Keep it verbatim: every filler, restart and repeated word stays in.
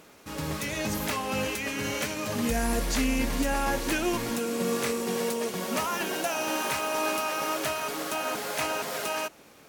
Я тебя люблю.